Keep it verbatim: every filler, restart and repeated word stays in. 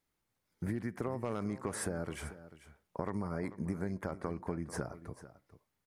Vi ritrova l'amico Serge, ormai diventato alcolizzato.